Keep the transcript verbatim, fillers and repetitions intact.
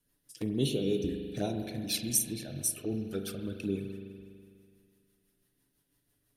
In Michael, den Herrn, kenne ich schließlich an das Totenbett von Madeleine.